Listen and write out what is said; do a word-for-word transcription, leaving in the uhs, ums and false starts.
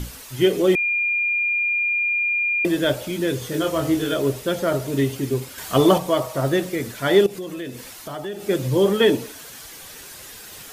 যে ওই চীনের সেনাবাহিনীরা অত্যাচার করেছিল, আল্লাহ পাক তাদেরকে ঘায়েল করলেন, তাদেরকে ধরলেন,